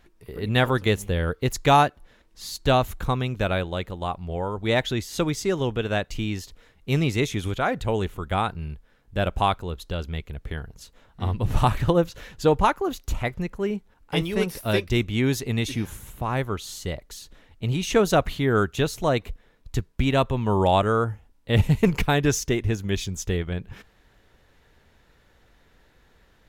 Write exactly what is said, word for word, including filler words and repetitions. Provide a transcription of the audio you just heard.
It never gets there. It's got stuff coming that I like a lot more. We actually, so we see a little bit of that teased in these issues, which I had totally forgotten that Apocalypse does make an appearance. Um, mm. Apocalypse, so Apocalypse technically, and I you think, think uh, debuts in issue five or six, and he shows up here just like to beat up a marauder and kind of state his mission statement.